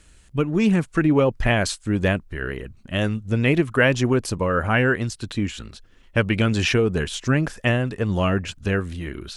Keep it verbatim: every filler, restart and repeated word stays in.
But we have pretty well passed through that period, and the native graduates of our higher institutions have begun to show their strength and enlarge their views.